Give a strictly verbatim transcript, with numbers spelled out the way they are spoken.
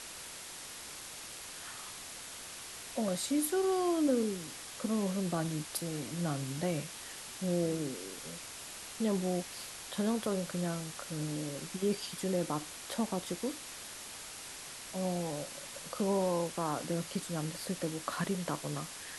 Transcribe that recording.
어, 시스루는 그런 옷은 많이 입지는 않는데, 그, 그냥 뭐, 전형적인 그냥 그, 미의 기준에 맞춰가지고, 어, 그거가 내가 기준이 안 됐을 때 뭐 가린다거나,